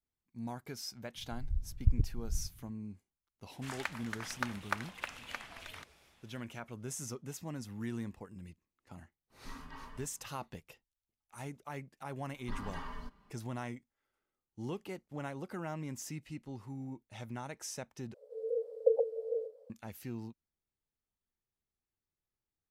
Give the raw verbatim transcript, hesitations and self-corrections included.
Marcus Wettstein, speaking to us from the Humboldt University in Berlin, the German capital. This is this one is really important to me, Connor. This topic, I I I want to age well, because when I look at when I look around me and see people who have not accepted, I feel